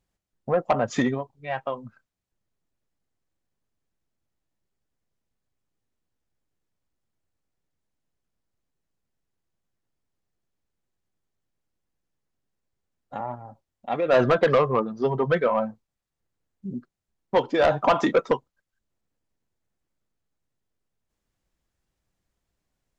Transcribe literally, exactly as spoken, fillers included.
Không biết con là chị có nghe không? À, à biết là mất kết nối của Zoom Domic rồi. Thuộc chị ạ, con chị có thuộc.